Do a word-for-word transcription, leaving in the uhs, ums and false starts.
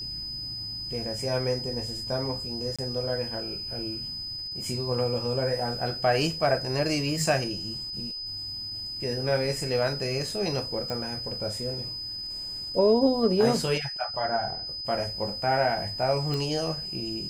Desgraciadamente necesitamos que ingresen dólares al, al y sigo con los dólares al, al país para tener divisas y, y, y que de una vez se levante eso y nos cortan las exportaciones. Oh, Hay Dios. soya hasta para, para exportar a Estados Unidos y